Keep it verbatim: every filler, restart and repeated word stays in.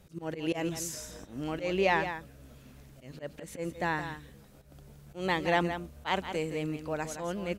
morelianos. Morelia representa una gran parte de mi corazón.